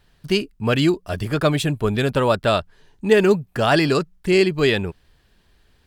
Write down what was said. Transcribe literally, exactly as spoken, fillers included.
తి మరియు అధిక కమిషన్ పొందిన తరువాత నేను గాలిలో తేలిపోయాను.